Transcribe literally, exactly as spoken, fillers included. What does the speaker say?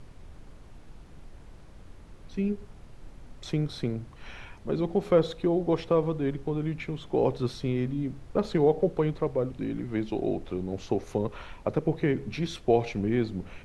Sim, sim, sim. Mas eu confesso que eu gostava dele quando ele tinha os cortes, assim, ele, assim, eu acompanho o trabalho dele vez ou outra, eu não sou fã, até porque de esporte mesmo.